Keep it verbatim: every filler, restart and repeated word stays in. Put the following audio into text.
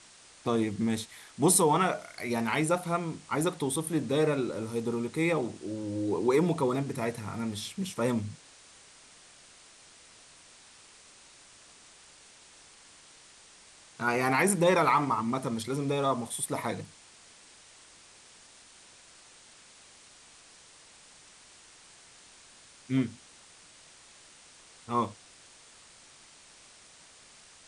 طيب ماشي. بص هو انا يعني عايز افهم، عايزك توصف لي الدايره ال- الهيدروليكيه و... و... وايه المكونات بتاعتها، انا مش مش فاهمهم. آه، يعني عايز الدايره العامه عامه، مش لازم دايره مخصوص لحاجه. امم. اه.